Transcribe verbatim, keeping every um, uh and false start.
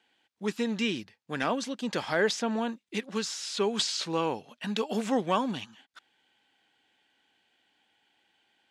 With Indeed, when I was looking to hire someone, it was so slow and overwhelming.